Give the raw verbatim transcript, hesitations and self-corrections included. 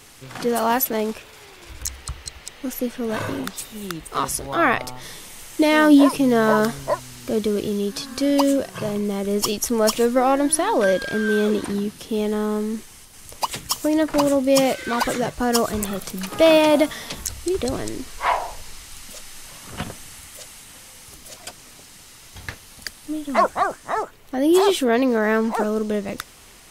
Do that last thing. Let's see if he'll let you. Awesome. Alright. Now you can uh, go do what you need to do, and that is eat some leftover autumn salad. And then you can um, clean up a little bit, mop up that puddle, and head to bed. What are you doing? What are you doing? I think he's just running around for a little bit of extra.